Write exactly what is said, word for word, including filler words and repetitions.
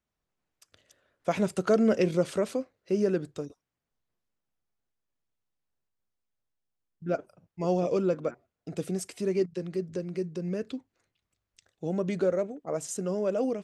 فاحنا افتكرنا الرفرفة هي اللي بتطير. لا، ما هو هقول لك بقى، انت في ناس كتيرة جدا جدا جدا ماتوا وهما بيجربوا على اساس ان هو لو